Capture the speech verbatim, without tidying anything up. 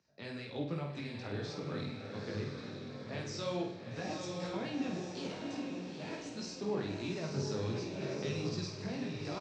and they open up the entire story, okay? And so that's kind of it. That's the story, eight episodes, and he's just kind of done.